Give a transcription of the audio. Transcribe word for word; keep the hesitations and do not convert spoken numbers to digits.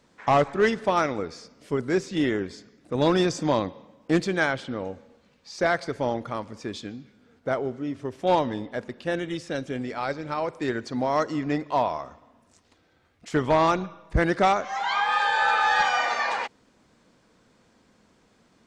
Our three finalists for this year's Thelonious Monk International Saxophone Competition that will be performing at the Kennedy Center in the Eisenhower Theater tomorrow evening are Trevon Pennicott,